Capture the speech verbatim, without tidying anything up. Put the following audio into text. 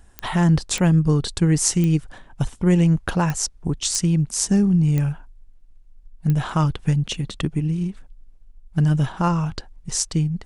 hand trembled to receive a thrilling clasp which seemed so near, and the heart ventured to believe another heart esteemed